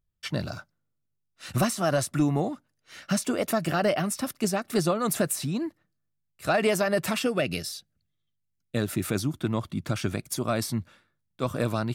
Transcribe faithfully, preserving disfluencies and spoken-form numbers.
Schneller. »Was war das, Blumo? Hast du etwa gerade ernsthaft gesagt, wir sollen uns verziehen? Krall dir seine Tasche, Waggis!« Elfi versuchte noch, die Tasche wegzureißen, doch er war nicht